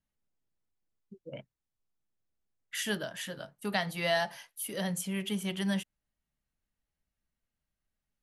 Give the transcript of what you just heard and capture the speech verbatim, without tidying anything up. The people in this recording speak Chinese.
对，是的，是的，就感觉去，嗯，其实这些真的是。